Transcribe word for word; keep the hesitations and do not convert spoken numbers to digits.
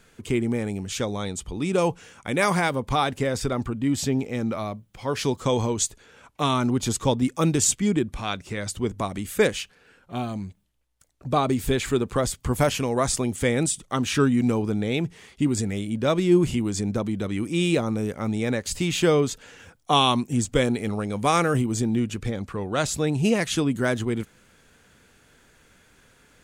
Katie Manning and Michelle Lyons-Polito. I now have a podcast that I'm producing and a partial co-host on, which is called the Undisputed Podcast with Bobby Fish. Um, Bobby Fish, for the press, professional wrestling fans, I'm sure you know the name. He was in A E W. He was in W W E on the on the N X T shows. Um, he's been in Ring of Honor. He was in New Japan Pro Wrestling. He actually graduated